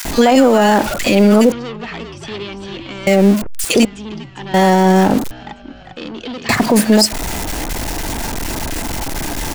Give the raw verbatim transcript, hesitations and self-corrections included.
والله هو يعني من وجهة بحق كتير يعني الدين أنا يعني اللي تحكم في النفس